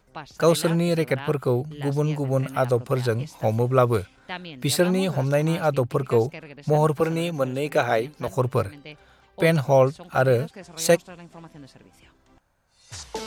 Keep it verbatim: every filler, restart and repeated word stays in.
गावसोरनि रेकेटफोरखौ गुबुन-गुबुन आदबफोरजों हमोब्लाबो, बिसोरनि हमनायनि आदबफोरखौ महरफोरनि मोननै गाहाय नखरफोर, पेनह'ल्ड आरो शेक